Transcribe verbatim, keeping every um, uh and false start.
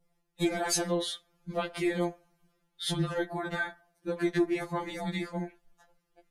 Y gracias a dos, vaquero, solo recuerda lo que tu viejo amigo dijo.